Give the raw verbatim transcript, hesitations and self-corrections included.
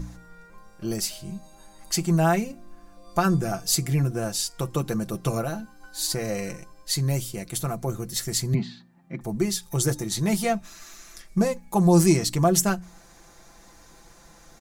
λέσχη, ξεκινάει πάντα συγκρίνοντας το τότε με το τώρα, σε συνέχεια και στον απόϊχο της χθεσινής εκπομπής, ως δεύτερη συνέχεια, με κωμωδίες και μάλιστα